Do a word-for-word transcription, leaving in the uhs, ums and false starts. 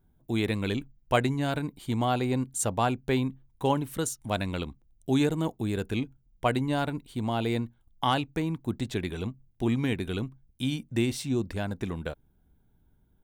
ഉയരങ്ങളിൽ പടിഞ്ഞാറൻ Himalayan subalpine coniferous വനങ്ങളും ഉയർന്ന ഉയരത്തിൽ പടിഞ്ഞാറൻ ഹിമാലയൻ ആൽപൈൻ കുറ്റിച്ചെടികളും പുൽമേടുകളും ഈ ദേശീയോദ്യാനത്തിലുണ്ട്.